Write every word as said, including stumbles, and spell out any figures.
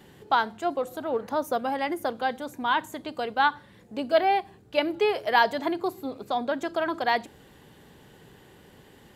पांच वर्षर ऊर्ध्व समय है सरकार जो स्मार्ट सिटी करने दिगरे केमती राजधानी को सौंदर्यकरण करा